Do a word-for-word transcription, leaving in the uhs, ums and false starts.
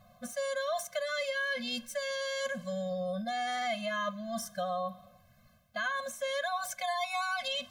z rozkrajali czerwone jabłusko. Tam se rozkrajali